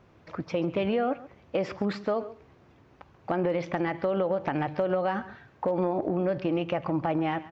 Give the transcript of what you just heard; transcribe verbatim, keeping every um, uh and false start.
escucha interior es justo cuando eres tanatólogo, tanatóloga, como uno tiene que acompañar